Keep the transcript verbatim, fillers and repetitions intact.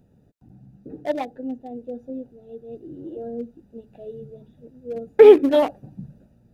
Hola, ¿cómo están? Yo soy Snyder y hoy me caí del río. No.